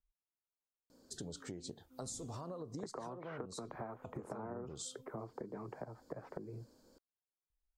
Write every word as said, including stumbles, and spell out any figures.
was created. And subhanAllah, these God caravans should not have desires because they don't have destiny.